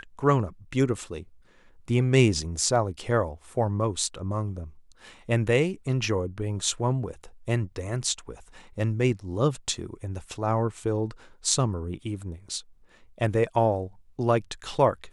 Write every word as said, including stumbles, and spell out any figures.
grown up beautifully, the amazing Sally Carrol foremost among them, and they enjoyed being swum with and danced with and made love to in the flower-filled summery evenings. And they all liked Clark